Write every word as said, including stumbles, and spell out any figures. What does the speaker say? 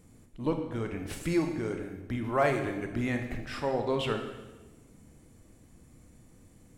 look good and feel good and be right and to be in control. Those are